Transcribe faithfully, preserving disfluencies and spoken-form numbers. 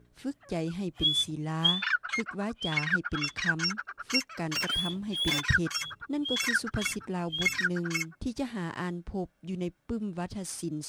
ฝึกใจให้เป็นศีลาฝึกวาจาให้เป็นคำฝึกการกระทำให้เป็นเพชรนั่นก็คือสุภาษิตลาวบทหนึ่งที่จะหาอ่านพบอยู่ในปึ้มวัฒนศิลป์